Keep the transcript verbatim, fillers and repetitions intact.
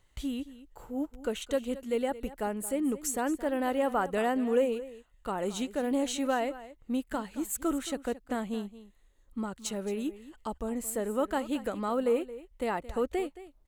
खूप कष्ट घेतलेल्या पिकांचे नुकसान करणाऱ्या वादळांमुळे काळजी करण्याशिवाय मी काहीच करू शकत नाही. मागच्या वेळी आपण सर्व काही गमावले ते आठवते?